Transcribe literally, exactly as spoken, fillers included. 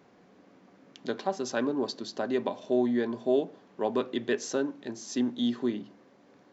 the class assignment was to study about Ho Yuen Hoe Robert Ibbetson and Sim Yi Hui